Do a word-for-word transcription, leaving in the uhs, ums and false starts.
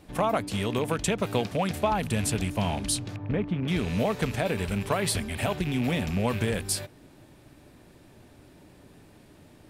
Product yield over typical point five density foams, making you more competitive in pricing and helping you win more bids.